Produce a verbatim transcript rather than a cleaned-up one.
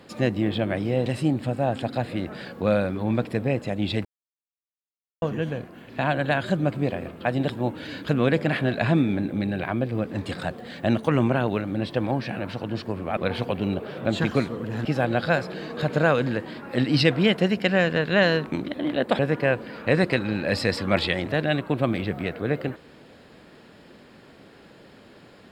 نادي جمعية ثلاثين فضاء ثقافي ومكتبات يعني جديدة. لا لا لا خدمة كبيرة يعني. قاعدين نخدموا خدمة، ولكن احنا الأهم من, من العمل هو الانتقاد. أن نقول لهم راهو ما نجتمعوش احنا باش نقعدوا نشكروا في بعض ولا نقعدوا في كل كيس على النقاص، خاطر راهو الإيجابيات هذيك لا لا, لا يعني لا تحل. هذاك هذاك الأساس المرجعين، أن يكون فما إيجابيات ولكن